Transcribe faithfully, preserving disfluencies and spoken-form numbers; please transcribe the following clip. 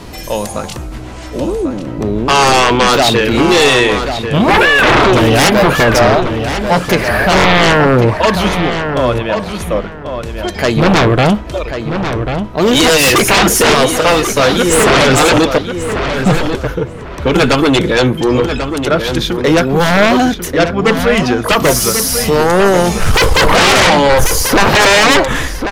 O, tak. O, tak. A, macie, nie. To ja pochodzę. O ty ch... Odrzuć mu. O, nie miałem. Odrzuć, sorry. O, nie miałem. No dobra. No dobra. Nie, salsa, salsa, jest. Ale my to... Kurde, dawno nie grałem, bo no, dawno nie grałem. Ej, jak, What? jak mu dobrze idzie, za dobrze. Co? Co?